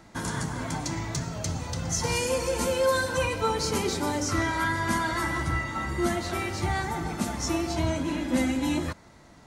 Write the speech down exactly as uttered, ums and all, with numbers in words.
希望你不是说笑，我是真心真意对你好。